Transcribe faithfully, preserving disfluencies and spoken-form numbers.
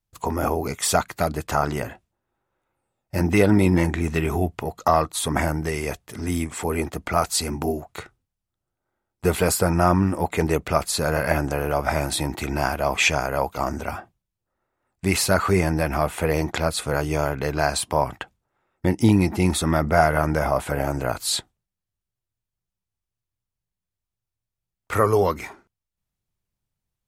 komma ihåg exakta detaljer. En del minnen glider ihop och allt som hände i ett liv får inte plats i en bok. De flesta namn och en del platser är ändrade av hänsyn till nära och kära och andra. Vissa skeenden har förenklats för att göra det läsbart, men ingenting som är bärande har förändrats. Prolog.